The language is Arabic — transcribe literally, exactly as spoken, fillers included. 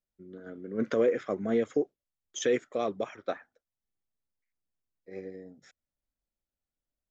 من من وانت واقف على المية فوق، شايف قاع البحر تحت. آه،